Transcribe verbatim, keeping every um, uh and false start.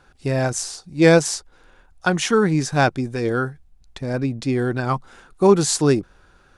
Yes, yes, I'm sure he's happy there. Daddy dear, now go to sleep.